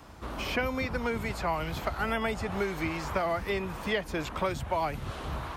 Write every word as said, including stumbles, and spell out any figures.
Show me the movie times for animated movies that are in theatres close by.